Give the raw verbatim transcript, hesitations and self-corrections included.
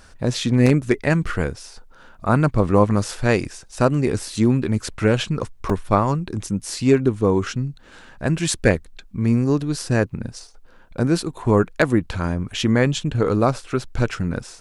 As she named the Empress, Anna Pavlovna's face suddenly assumed an expression of profound and sincere devotion and respect mingled with sadness, and this occurred every time she mentioned her illustrious patroness,